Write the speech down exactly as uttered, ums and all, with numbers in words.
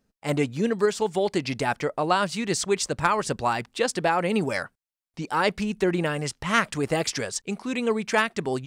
And a universal voltage adapter allows you to switch the power supply just about anywhere. The I P thirty-nine is packed with extras, including a retractable